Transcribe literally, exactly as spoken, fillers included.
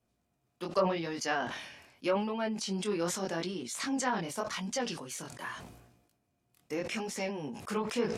뚜껑을 열자 영롱한 진주 여섯 알이 상자 안에서 반짝이고 있었다. 내 평생 그렇게